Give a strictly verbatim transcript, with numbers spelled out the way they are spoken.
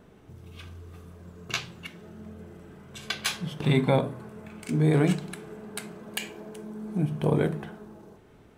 Just take a bearing, install it.